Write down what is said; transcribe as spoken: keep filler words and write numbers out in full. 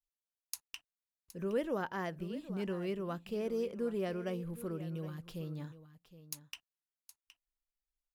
Rũũĩ rwa Athi nĩ rũũĩ rwa kerĩ rũrĩa rũraihu bũrũri-inĩ wa Kenya.